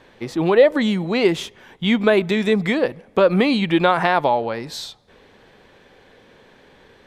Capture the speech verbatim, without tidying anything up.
And whatever you wish, you may do them good. But me you do not have always.